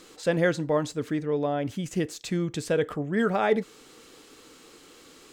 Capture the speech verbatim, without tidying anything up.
Send Harrison Barnes to the free throw line. He hits two to set a career high.